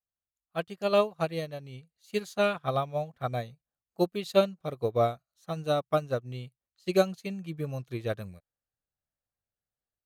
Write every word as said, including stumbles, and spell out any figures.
आथिखालाव हरियाणानि सिरसा हालामाव थानाय गोपी चंद भार्गवआ सानजा पान्जाबनि सिगांसिन गिबि मन्थ्रि जादोंमोन।